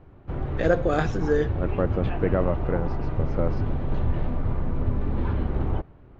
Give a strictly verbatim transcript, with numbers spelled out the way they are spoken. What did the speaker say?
Era quartas, é. A quartas acho que pegava a França se passasse.